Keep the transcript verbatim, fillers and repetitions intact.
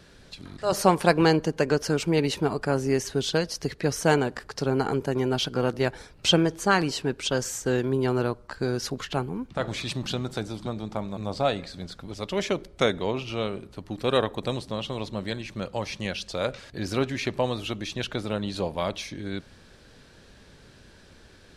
To są fragmenty tego, co już mieliśmy okazję słyszeć, tych piosenek, które na antenie naszego radia przemycaliśmy przez miniony rok słupszczanom. Tak, musieliśmy przemycać ze względu tam na, na Z A X, więc zaczęło się od tego, że to półtora roku temu z Tomaszem rozmawialiśmy o Śnieżce. Zrodził się pomysł, żeby Śnieżkę zrealizować.